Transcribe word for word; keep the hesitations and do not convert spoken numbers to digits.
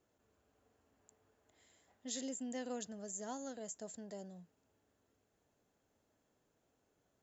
железнодорожного зла ростов на дону